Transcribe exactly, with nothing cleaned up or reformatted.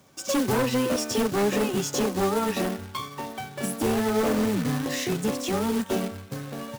Из чего же, из чего же, из чего же сделаны наши девчонки?